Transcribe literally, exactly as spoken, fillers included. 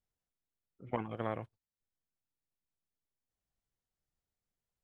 Bueno, claro.